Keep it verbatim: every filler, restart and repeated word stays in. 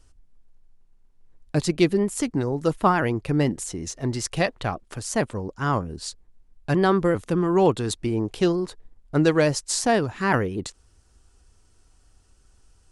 At a given signal, the firing commences and is kept up for several hours, a number of the marauders being killed and the rest so harried